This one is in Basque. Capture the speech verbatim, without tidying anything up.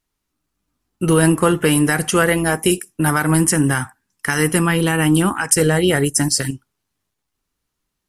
Duen kolpe indartsuarengatik nabarmentzen da, kadete mailaraino atzelari aritzen zen.